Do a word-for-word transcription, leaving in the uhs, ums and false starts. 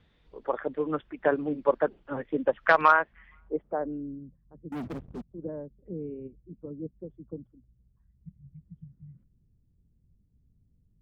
por ejemplo, un hospital muy importante, novecientas camas, están haciendo infraestructuras eh, y proyectos y construcciones.